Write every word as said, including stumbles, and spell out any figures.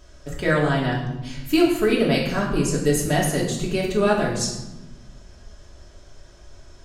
North Carolina. Feel free to make copies of this message to give to others.